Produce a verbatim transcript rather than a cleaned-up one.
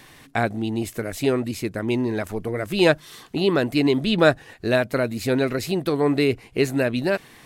administración, dice también en la fotografía, y mantienen viva la tradición. El recinto donde es Navidad